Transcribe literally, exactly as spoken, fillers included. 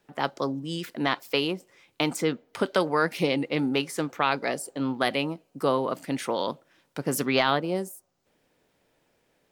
that belief and that faith, and to put the work in and make some progress in letting go of control. Because the reality is,